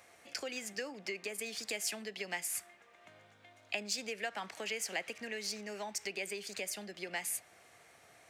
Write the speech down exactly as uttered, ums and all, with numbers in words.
électrolyse d'eau ou de gazéification de biomasse. Engie développe un projet sur la technologie innovante de gazéification de biomasse.